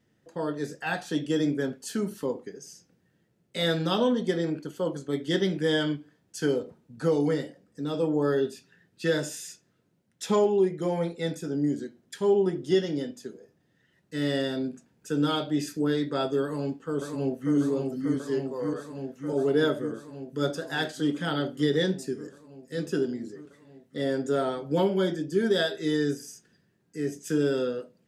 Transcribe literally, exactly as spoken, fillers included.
part is actually getting them to focus. And not only getting them to focus, but getting them to go in. In other words, just totally going into the music, totally getting into it. And to not be swayed by their own personal view of the music or, or whatever, but to actually kind of get into the, into the music. And uh, one way to do that is, is to